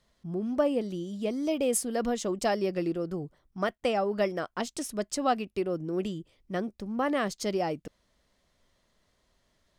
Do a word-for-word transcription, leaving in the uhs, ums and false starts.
ಮುಂಬೈಯಲ್ಲಿ ಎಲ್ಲೆಡೆ ಸುಲಭ ಶೌಚಾಲಯಗಳಿರೋದು ಮತ್ತೆ ಅವುಗಳ್ನ ಅಷ್ಟ್ ಸ್ವಚ್ಛವಾಗಿಟ್ಟಿರೋದ್ ನೋಡಿ ನಂಗ್ ತುಂಬಾನೇ ಆಶ್ಚರ್ಯ ಆಯ್ತು.